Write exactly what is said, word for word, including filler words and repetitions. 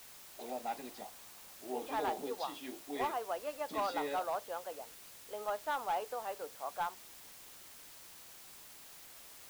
我要拿這個獎，我覺得我會繼續為。我係唯一一個能夠攞獎嘅人，另外三位都喺度坐監。